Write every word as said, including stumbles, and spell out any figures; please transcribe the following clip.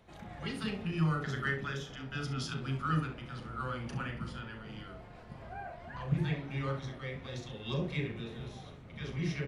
We think New York is a great place to do business, and we prove it because we're growing twenty percent every year. Uh, we think New York is a great place to locate a business because we ship